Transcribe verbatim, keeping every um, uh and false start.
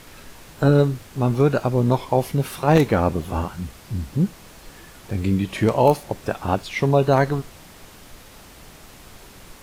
Ähm, man würde aber noch auf eine Freigabe warten. Mhm. Dann ging die Tür auf, ob der Arzt schon mal da gewesen